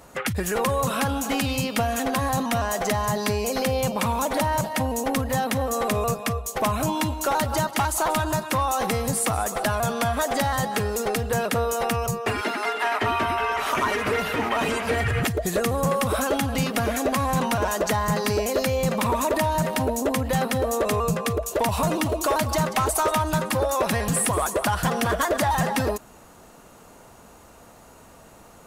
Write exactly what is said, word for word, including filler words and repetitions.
रोहन दीवाना मजा ले ले भरपूर हो पंकज पासवान कहे सटाना जादूर हो रोहन दीवाना मजा ले ले भरपूर हो पंकज पासवान कहे सटाना जादूर।